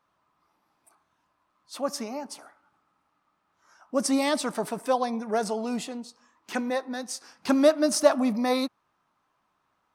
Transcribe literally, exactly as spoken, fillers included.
So what's the answer? What's the answer for fulfilling the resolutions, commitments, commitments that we've made